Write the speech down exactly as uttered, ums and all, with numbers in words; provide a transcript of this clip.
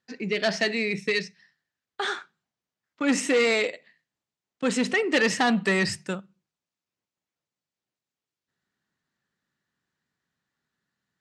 Y llegas allí y dices: "Ah, pues, eh, pues está interesante esto".